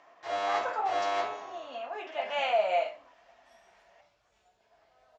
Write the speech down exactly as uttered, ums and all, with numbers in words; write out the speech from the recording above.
How come macam ni? Why you do like that?